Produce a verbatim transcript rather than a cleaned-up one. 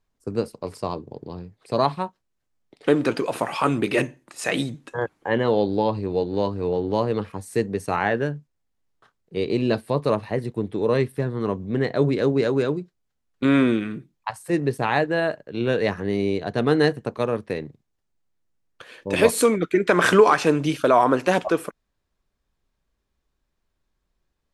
تصدق سؤال صعب والله بصراحة. امتى بتبقى فرحان بجد سعيد؟ أنا والله والله والله ما حسيت بسعادة إلا في فترة في حياتي كنت قريب فيها من ربنا أوي أوي أوي أوي. امم حسيت بسعادة لا- يعني أتمنى إنها تتكرر تاني والله. تحس انك انت مخلوق عشان دي، فلو عملتها بتفرح.